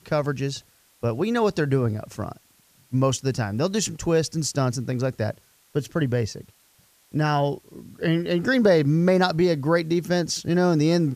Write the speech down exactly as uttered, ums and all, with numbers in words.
coverages, but we know what they're doing up front most of the time. They'll do some twists and stunts and things like that, but it's pretty basic. Now, and, and Green Bay may not be a great defense. You know, in the end,